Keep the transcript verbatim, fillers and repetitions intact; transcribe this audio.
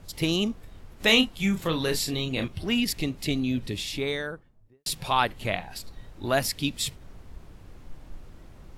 team, thank you for listening, and please continue to share this podcast. Let's keep